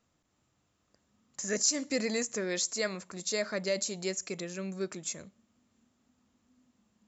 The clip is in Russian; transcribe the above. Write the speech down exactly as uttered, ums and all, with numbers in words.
ты зачем перелистываешь тему включай ходячий детский режим выключен